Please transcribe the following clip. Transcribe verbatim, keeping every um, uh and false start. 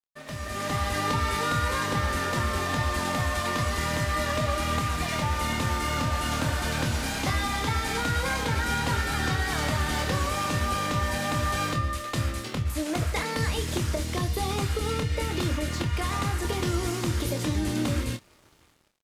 近づける季節